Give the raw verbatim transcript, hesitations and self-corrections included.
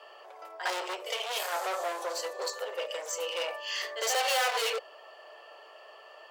आइए देखते हैं यहाँ पर कौन कौन से पोस्ट पर वैकेंसी है। जैसा कि आप देख